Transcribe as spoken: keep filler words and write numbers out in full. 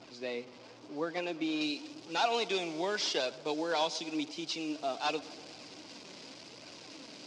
Today, we're going to be not only doing worship, but we're also going to be teaching uh, out of